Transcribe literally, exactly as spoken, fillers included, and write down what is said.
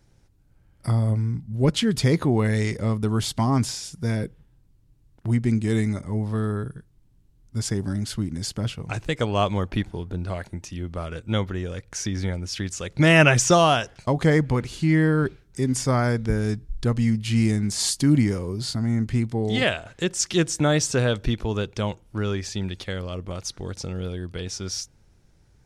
Um, what's your takeaway of the response that we've been getting over the Savoring Sweetness special? I think a lot more people have been talking to you about it. Nobody like sees me on the streets like, man, I saw it. Okay, but here inside the W G N studios, I mean, people... Yeah, it's it's nice to have people that don't really seem to care a lot about sports on a regular basis